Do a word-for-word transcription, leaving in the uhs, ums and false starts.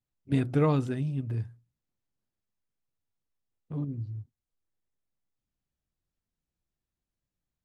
Medrosa ainda? Ui,